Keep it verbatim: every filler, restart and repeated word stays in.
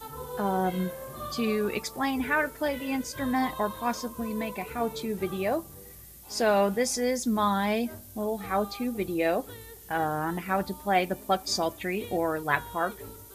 um, to explain how to play the instrument or possibly make a how-to video. So this is my little how-to video uh, on how to play the plucked psaltery or lap harp.